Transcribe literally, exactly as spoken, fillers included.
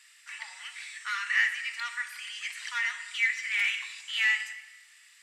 home. Um, as you can tell from C D, it's hot out here today, and